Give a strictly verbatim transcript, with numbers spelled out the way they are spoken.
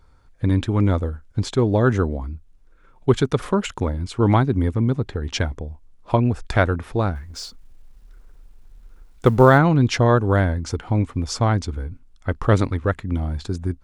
and into another and still larger one, which at the first glance reminded me of a military chapel, hung with tattered flags. The brown and charred rags that hung from the sides of it I presently recognized as the